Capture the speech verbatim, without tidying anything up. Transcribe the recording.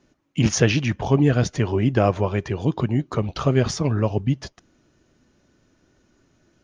Il s'agit du premier astéroïde à avoir été reconnu comme traversant l'orbite terrestre.